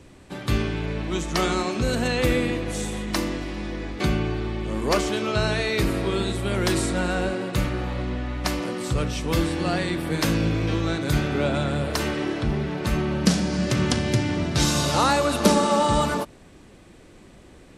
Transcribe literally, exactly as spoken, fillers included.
Was drowned the hate, the Russian life was very sad, and such was life in Leningrad. I was born